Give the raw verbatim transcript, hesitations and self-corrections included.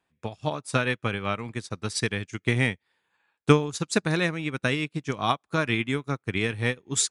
बहुत सारे परिवारों के सदस्य रह चुके हैं। तो सबसे पहले हमें ये बताइए कि जो आपका रेडियो का करियर है, उस